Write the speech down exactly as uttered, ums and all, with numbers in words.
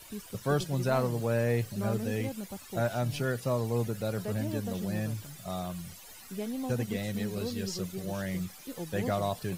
The first one's out of the way. You know, they, I, I'm sure it felt a little bit better for him getting the win. Um, to the game, it was just a boring. They got off to a